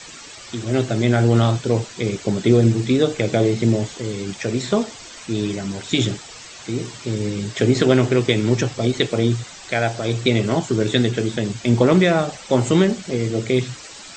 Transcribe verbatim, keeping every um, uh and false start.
Y bueno, también algunos otros, eh, como te digo, embutidos, que acá le decimos eh, el chorizo y la morcilla, ¿sí? Eh, chorizo, bueno, creo que en muchos países por ahí, cada país tiene, ¿no?, su versión de chorizo. En, en Colombia consumen eh, lo que es